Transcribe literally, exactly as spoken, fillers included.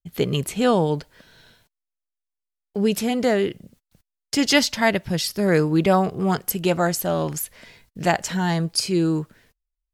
that needs healed, we tend to to just try to push through. We don't want to give ourselves that time to